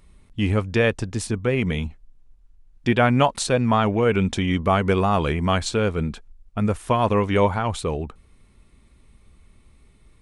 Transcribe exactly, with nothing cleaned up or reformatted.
Ye have dared to disobey me. Did I not send my word unto you by Bilali my servant, and the father of your household?